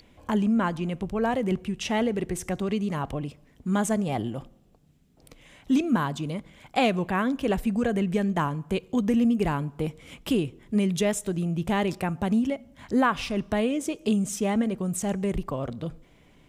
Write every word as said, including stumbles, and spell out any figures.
all'immagine popolare del più celebre pescatore di Napoli, Masaniello. L'immagine evoca anche la figura del viandante o dell'emigrante che, nel gesto di indicare il campanile, lascia il paese e insieme ne conserva il ricordo.